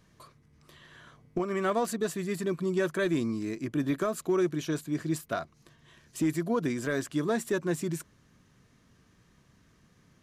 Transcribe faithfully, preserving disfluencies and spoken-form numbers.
Он именовал себя свидетелем книги Откровения и предрекал скорое пришествие Христа. Все эти годы израильские власти относились